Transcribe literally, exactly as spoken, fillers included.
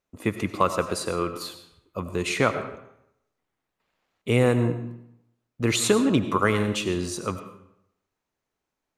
fifty plus episodes of this show. And there's so many branches of